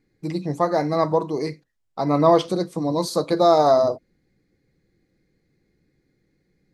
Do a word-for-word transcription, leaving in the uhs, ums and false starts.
دي ليك مفاجأة ان انا برضو ايه، انا ناوي اشترك في منصة كده.